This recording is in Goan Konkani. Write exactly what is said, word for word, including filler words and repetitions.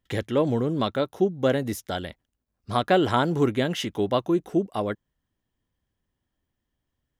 घेतलो म्हणून म्हाका खूब बरें दिसतालें. म्हाका ल्हान भुरग्यांक शिकोवपाकूय खूब आवड